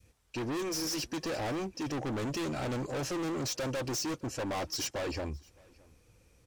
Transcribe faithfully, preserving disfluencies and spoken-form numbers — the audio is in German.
Gewöhnen Sie sich bitte an, die Dokumente in einem offenen und standardisierten Format zu speichern.